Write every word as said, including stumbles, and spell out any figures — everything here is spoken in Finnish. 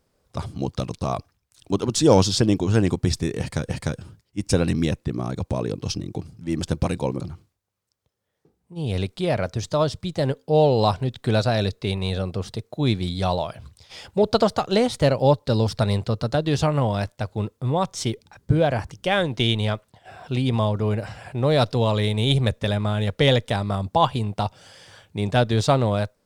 Mutta, tota, mutta, mutta joo, se, se, niinku, se niinku pisti ehkä, ehkä itselläni miettimään aika paljon tuossa niinku viimeisten parin kolmekana. Niin, eli kierrätystä olisi pitänyt olla, nyt kyllä säilyttiin niin sanotusti kuivin jaloin. Mutta tuosta Leicester-ottelusta niin tota, täytyy sanoa, että kun matsi pyörähti käyntiin ja liimauduin nojatuoliin ihmettelemään ja pelkäämään pahinta, niin täytyy sanoa, että